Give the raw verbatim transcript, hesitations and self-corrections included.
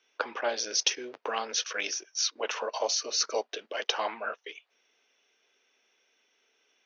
comprises two bronze friezes, which were also sculpted by Tom Murphy.